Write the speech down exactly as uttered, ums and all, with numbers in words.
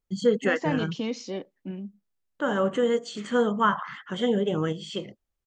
是觉得，那像你平时，嗯，对，我觉得骑车的话好像有一点危险。